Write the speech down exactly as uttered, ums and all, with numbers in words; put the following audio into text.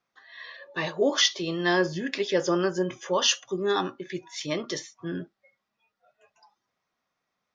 Bei hochstehender südlicher Sonne sind Vorsprünge am effizientesten.